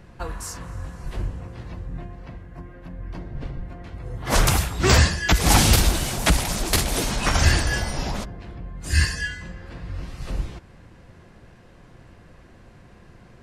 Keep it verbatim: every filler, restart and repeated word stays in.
Out.